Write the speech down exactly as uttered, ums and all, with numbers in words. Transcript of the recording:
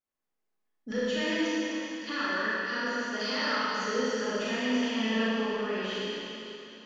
The Trans Tower houses the head offices of TransCanada Corporation.